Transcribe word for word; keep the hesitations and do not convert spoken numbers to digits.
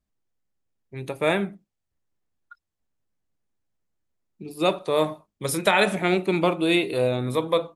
انت فاهم؟ بالظبط اه. بس انت عارف احنا ممكن برضو ايه، آه، نظبط